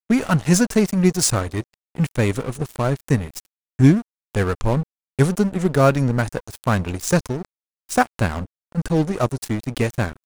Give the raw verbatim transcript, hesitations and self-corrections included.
we unhesitatingly decided in favour of the five Thinnits, who, thereupon, evidently regarding the matter as finally settled, sat down and told the other two to get out,